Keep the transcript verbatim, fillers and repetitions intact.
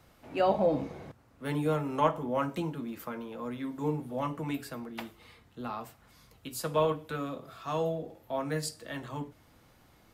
Your home. When you are not wanting to be funny or you don't want to make somebody laugh, it's about uh, how honest and how